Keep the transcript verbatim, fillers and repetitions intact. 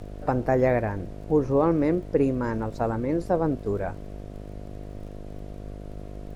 Pantalla gran, usualment primant els elements d'aventura.